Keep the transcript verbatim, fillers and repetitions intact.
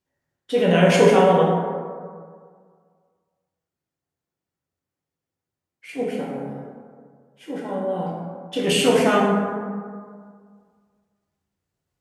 这个男人受伤了吗？受伤了，受伤了。这个受伤